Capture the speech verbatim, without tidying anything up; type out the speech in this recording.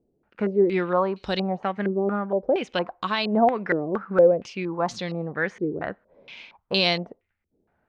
because you're, you're really putting yourself in a vulnerable place. Like, I know a girl who I went to Western University with, and